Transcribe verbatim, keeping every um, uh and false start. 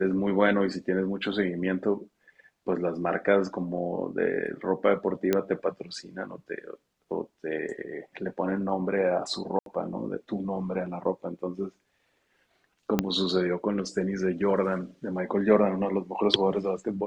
es muy bueno y si tienes mucho seguimiento, pues las marcas como de ropa deportiva te patrocinan o te, o te le ponen nombre a su ropa, ¿no? De tu nombre a la ropa. Entonces, como sucedió con los tenis de Jordan, de Michael Jordan, uno de los mejores jugadores de básquetbol,